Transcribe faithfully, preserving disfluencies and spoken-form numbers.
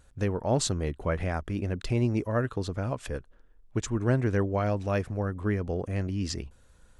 They were also made quite happy in obtaining the articles of outfit, which would render their wild life more agreeable and easy.